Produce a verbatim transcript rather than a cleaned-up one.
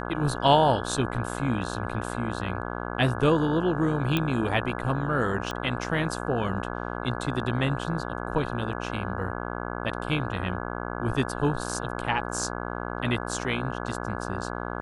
It was all so confused and confusing, as though the little room he knew had become merged and transformed into the dimensions of quite another chamber that came to him, with its hosts of cats and its strange distances,